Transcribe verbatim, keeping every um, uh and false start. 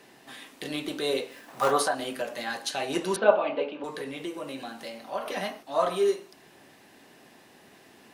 Trinity पे भरोसा नहीं करते हैं। अच्छा, ये दूसरा पॉइंट है कि वो ट्रिनिटी को नहीं मानते हैं। और क्या है, और ये